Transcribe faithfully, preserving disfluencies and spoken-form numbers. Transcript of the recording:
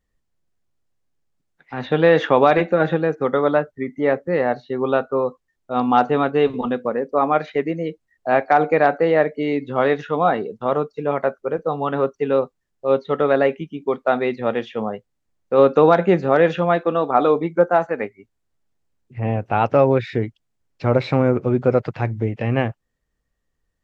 আসলে সবারই তো আসলে ছোটবেলার স্মৃতি আছে, আর সেগুলা তো আহ, মাঝে মাঝে মনে পড়ে। তো আমার সেদিনই আহ, কালকে রাতেই আর কি ঝড়ের সময় ঝড় হচ্ছিল হঠাৎ করে, তো মনে হচ্ছিল ও, ছোটবেলায় কি কি করতাম এই ঝড়ের সময়। তো তোমার কি ঝড়ের সময় কোনো ভালো অভিজ্ঞতা আছে নাকি? হ্যাঁ, তা তো অবশ্যই। ঝড়ের সময় অভিজ্ঞতা তো থাকবেই, তাই না?